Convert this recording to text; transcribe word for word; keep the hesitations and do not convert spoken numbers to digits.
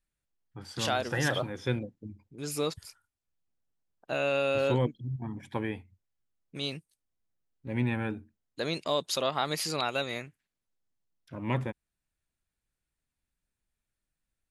بس مش هو عارف مستحيل عشان بصراحة. يسنك. بالظبط. بس آه. هو بصراحة مش طبيعي. مين؟ لامين يامال. ده مين؟ اه بصراحة عامل سيزون عالمي يعني. عامة